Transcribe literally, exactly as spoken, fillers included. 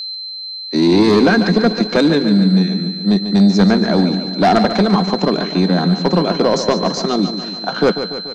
إيه لا انت كده بتتكلم من من زمان قوي. لا انا بتكلم عن الفتره الاخيره، يعني الفتره الاخيره اصلا ارسنال اخر